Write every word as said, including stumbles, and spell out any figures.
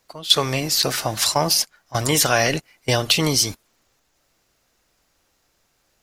Consommé sauf en France, en Israël et en Tunisie.